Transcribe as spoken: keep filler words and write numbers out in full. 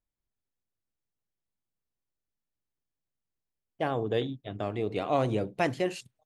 下午的一点到六点，哦，也半天时间。